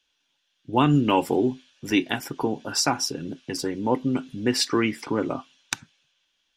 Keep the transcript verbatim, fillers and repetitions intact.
One novel, "The Ethical Assassin", is a modern mystery thriller.